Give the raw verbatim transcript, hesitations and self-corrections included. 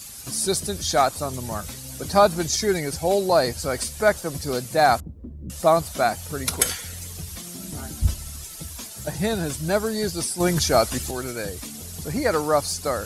consistent shots on the mark. But Todd's been shooting his whole life, so I expect him to adapt and bounce back pretty quick. A hen has never used a slingshot before today, so he had a rough start.